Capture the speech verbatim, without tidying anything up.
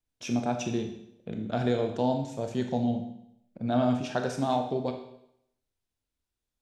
مش ما تعادش ليه؟ الاهلي غلطان ففي قانون، انما ما فيش حاجه اسمها عقوبه.